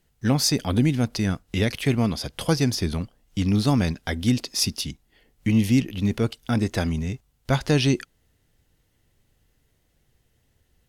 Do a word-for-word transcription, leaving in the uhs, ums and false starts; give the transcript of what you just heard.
Lancé en deux mille vingt et un et actuellement dans sa troisième saison, il nous emmène à Guild City, une ville d'une époque indéterminée, partagée